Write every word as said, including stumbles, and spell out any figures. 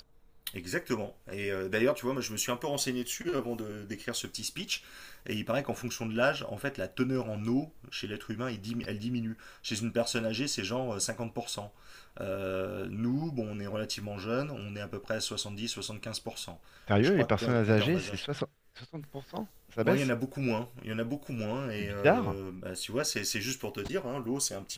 Exactement. Et euh, d'ailleurs, tu vois, moi je me suis un peu renseigné dessus avant de- d'écrire ce petit speech. Et il paraît qu'en fonction de l'âge, en fait, la teneur en eau chez l'être humain, il dim- elle diminue. Chez une personne âgée, c'est genre euh, cinquante pour cent. Euh, nous, bon, on est relativement jeunes, on est à peu près à soixante-dix à soixante-quinze pour cent. Je Sérieux, les crois que personnes t'es en âgées, bas c'est âge. soixante soixante pour cent. Ça Bon, il y en baisse? a beaucoup moins. Il y en a beaucoup moins. C'est Et bizarre. euh, bah, tu vois, c'est c'est juste pour te dire, hein, l'eau, c'est un petit